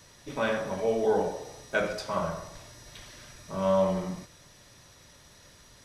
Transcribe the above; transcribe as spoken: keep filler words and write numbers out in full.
plant in the whole world at the time. Um,